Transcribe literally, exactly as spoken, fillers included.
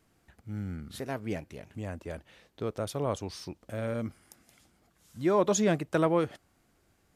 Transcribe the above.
Hmm. Selän Vientiän. Vientiän. Tuota, salasussu. Öö, joo, tosiaankin tällä voi,